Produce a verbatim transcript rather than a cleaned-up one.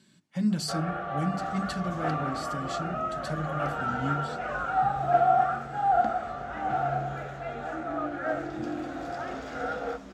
Henderson went into the railway station to telegraph the news.